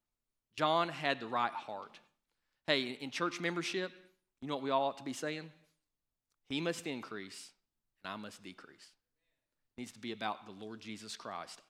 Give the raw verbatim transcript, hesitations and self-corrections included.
John had the right heart. Hey, in church membership, you know what we all ought to be saying? He must increase, and I must decrease. It needs to be about the Lord Jesus Christ.